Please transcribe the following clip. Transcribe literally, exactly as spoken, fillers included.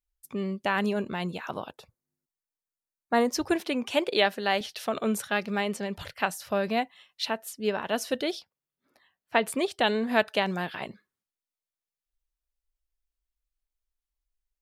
Dani und mein Ja-Wort. Meine zukünftigen kennt ihr ja vielleicht von unserer gemeinsamen Podcast-Folge. Schatz, wie war das für dich? Falls nicht, dann hört gern mal rein.